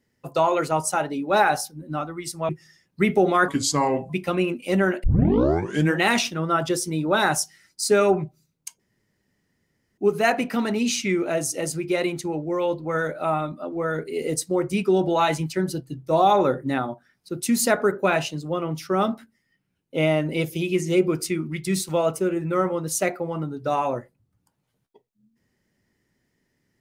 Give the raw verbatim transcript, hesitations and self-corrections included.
of dollars outside of the U S. Another reason why repo markets now becoming inter international, not just in the U S. So will that become an issue as as we get into a world where um, where it's more deglobalized in terms of the dollar now? So two separate questions: one on Trump, and if he is able to reduce the volatility to normal, and the second one on the dollar.